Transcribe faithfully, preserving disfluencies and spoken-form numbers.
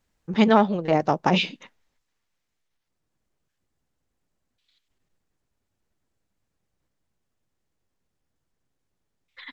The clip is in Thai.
ไม่นอนห้องแอร์ต่อไป